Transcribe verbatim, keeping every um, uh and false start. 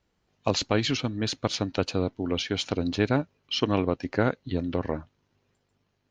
Els països amb més percentatge de població estrangera són el Vaticà i Andorra.